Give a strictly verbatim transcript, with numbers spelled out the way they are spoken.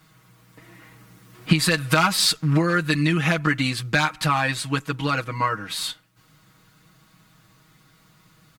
He said, thus were the New Hebrides baptized with the blood of the martyrs.